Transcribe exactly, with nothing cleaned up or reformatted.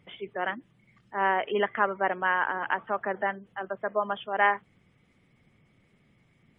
تشریف دارن. این لقب بر ما عطا کردن. البته با مشوره